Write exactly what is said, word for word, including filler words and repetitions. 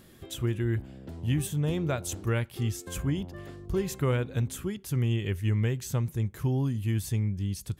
Twitter username, that's Brackeys Tweet. Please go ahead and tweet to me if you make something cool using these tutorials.